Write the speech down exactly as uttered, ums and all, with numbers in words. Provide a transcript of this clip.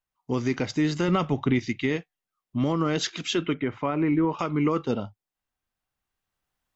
Ο δικαστής δεν αποκρίθηκε, μόνο έσκυψε το κεφάλι λίγο χαμηλότερα.